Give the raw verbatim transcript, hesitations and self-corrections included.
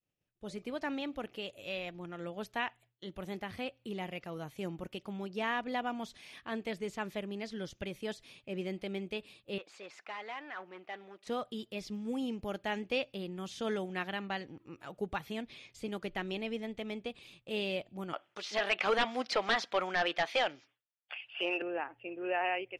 Positivo también porque, eh, bueno, luego está el porcentaje y la recaudación, porque como ya hablábamos antes de San Fermines, los precios evidentemente eh, se escalan, aumentan mucho y es muy importante eh, no solo una gran val- ocupación, sino que también evidentemente, eh, bueno, pues se recauda mucho más por una habitación. Sin duda, sin duda hay que